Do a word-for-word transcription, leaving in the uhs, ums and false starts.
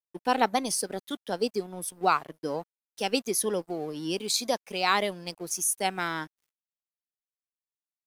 parla bene e soprattutto avete uno sguardo che avete solo voi e riuscite a creare un ecosistema